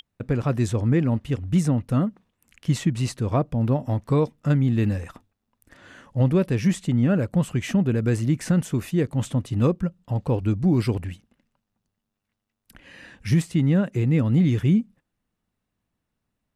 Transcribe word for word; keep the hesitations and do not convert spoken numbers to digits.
On appellera désormais l'Empire byzantin, qui subsistera pendant encore un millénaire. On doit à Justinien la construction de la basilique Sainte-Sophie à Constantinople, encore debout aujourd'hui. Justinien est né en Illyrie,